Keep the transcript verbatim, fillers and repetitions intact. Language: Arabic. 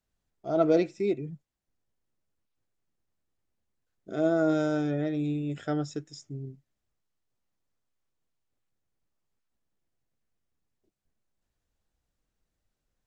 انا بقالي كتير يعني. آه يعني خمس ست سنين.